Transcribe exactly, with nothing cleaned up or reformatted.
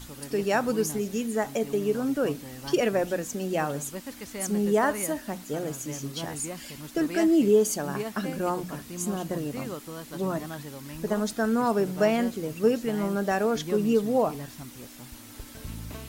что я буду следить за этой ерундой. Первая бы рассмеялась. Смеяться хотелось и сейчас. Только не весело, а громко, с надрывом. Горько. Потому что новый Бентли выплюнул на дорожку его.